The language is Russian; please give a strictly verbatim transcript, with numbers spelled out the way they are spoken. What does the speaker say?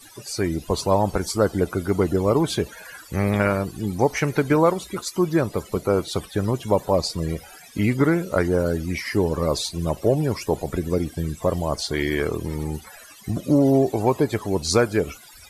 По словам председателя ка гэ бэ Беларуси, в общем-то, белорусских студентов пытаются втянуть в опасные игры. А я еще раз напомню, что по предварительной информации у вот этих вот задержек